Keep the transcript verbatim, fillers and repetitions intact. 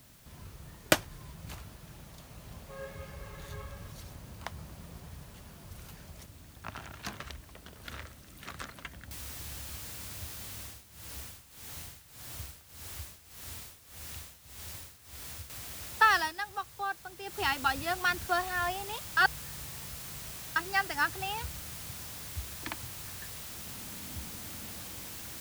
ta là năng bọc bột bằng tiếp phải bỏ dương man phơi hơi ấy nè anh nhâm từng óc nè